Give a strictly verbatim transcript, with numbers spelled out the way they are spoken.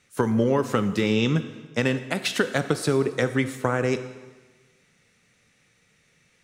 For more from Dame and an extra episode every Friday